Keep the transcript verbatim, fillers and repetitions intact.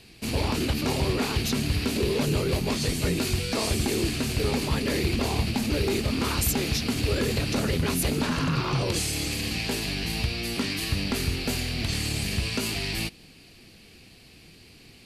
On the floor at under your mercy feet, God you through my neighbor, leave a message with your dirty blasted mouth.